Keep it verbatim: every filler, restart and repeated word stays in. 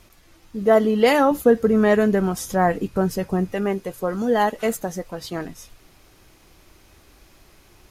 Galileo fue el primero en demostrar y consecuentemente formular estas ecuaciones.